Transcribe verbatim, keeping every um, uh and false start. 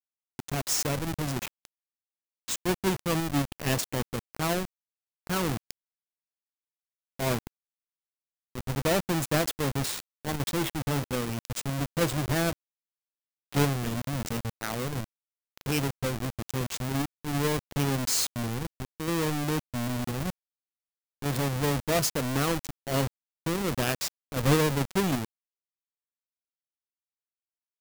top seven positions, strictly from the aspect of how talented are we. For the Dolphins, that's where this conversation becomes very interesting, because we have Jalen Ramsey and Xavier Howard and Hayden Toby potentially, New York, Kaden Smith, Leo McNeil. There's a robust amount of cornerbacks available to you.